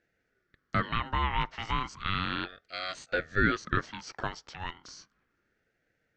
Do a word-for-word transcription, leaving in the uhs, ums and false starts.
A number represents E as the verse of his constituents.